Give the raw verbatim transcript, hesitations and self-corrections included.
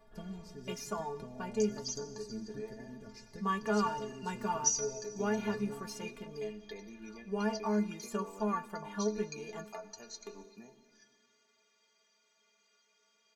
A Psalm by David. My God, my God, why have you forsaken me? Why are you so far from helping me? And